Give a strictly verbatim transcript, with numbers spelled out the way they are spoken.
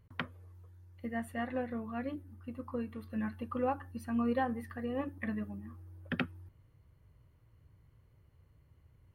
Eta zehar-lerro ugari ukituko dituzten artikuluak izango dira aldizkariaren erdigunean.